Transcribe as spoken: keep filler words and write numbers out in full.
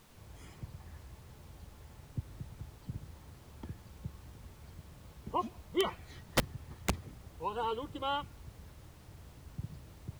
Oh, via! Ora l'ultima.